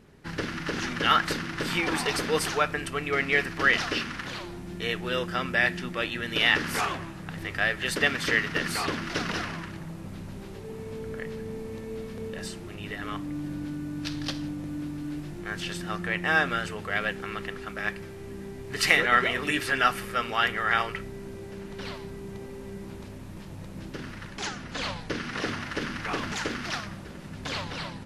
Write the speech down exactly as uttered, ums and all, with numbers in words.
Do not use explosive weapons when you are near the bridge. It will come back to bite you in the ass. I think I have just demonstrated this. Alright. Yes, we need ammo. That's just a health crate. I might as well grab it. I'm not going to come back. The Tan Army leaves enough of them lying around.